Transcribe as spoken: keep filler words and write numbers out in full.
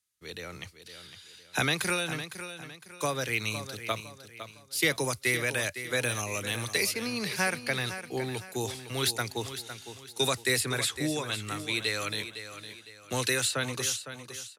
videon, niin hämeenkyröläinen kaveri, niin tota, siellä kuvattiin veden, veden alla, niin, mutta ei se niin härkkänen ollut, kun muistan, kun kuvattiin esimerkiksi Huomenna video, niin me oltiin jossain niin kuin